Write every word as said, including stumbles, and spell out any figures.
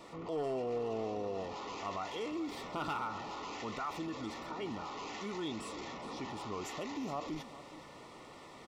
Oh, aber ich? Und da findet mich keiner. Übrigens, schickes neues Handy hab ich.